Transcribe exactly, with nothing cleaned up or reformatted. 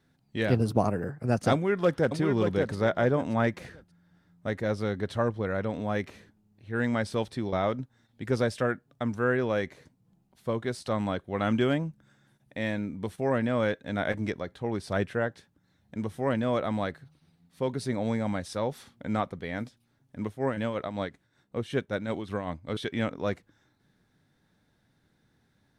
yeah. in his monitor, and that's. I'm it. weird like that too a little like bit because I, I don't like, like as a guitar player, I don't like hearing myself too loud because I start. I'm very like focused on like what I'm doing, and before I know it, and I, I can get like totally sidetracked, and before I know it, I'm like focusing only on myself and not the band, and before I know it, I'm like, oh shit, that note was wrong. Oh shit, you know, like.